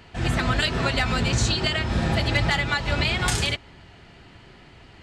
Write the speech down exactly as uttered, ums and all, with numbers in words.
Siamo noi che vogliamo decidere se diventare madri o meno.